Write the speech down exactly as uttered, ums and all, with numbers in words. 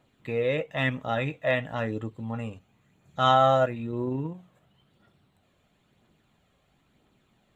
K M I N I Rukmini. Are you